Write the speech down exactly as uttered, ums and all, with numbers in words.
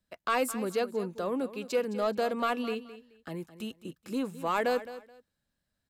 आयज म्हजे गुंतवणुकीचेर नदर मारली आनी ती इतली वाडत